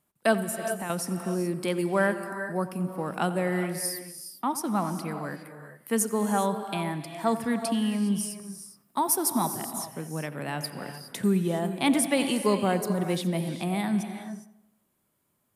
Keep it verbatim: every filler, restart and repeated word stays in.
Of the six thousand include daily work, working for others, also volunteer work, physical health and health routines, also small pets, for whatever that's worth to ya. Anticipate equal parts motivation, mayhem, and